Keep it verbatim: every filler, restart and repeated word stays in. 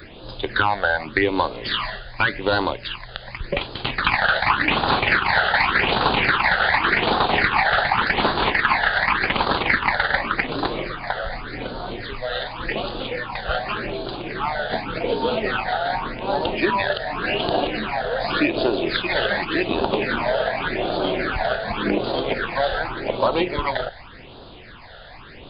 to come and be among us. Thank you very much. Virginia. See, it says Virginia. Pardon me?